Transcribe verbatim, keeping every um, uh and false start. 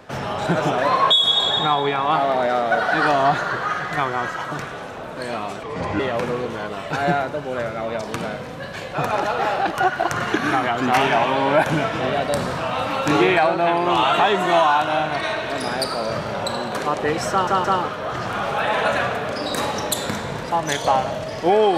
牛油啊！牛油呢個牛油茶。係啊，你有到咁樣啊？係啊，都冇理由牛油咁樣。牛油自己有嘅，而家都自己有到睇唔過眼啦。我買一個，八比三三三，三比八啦。哦。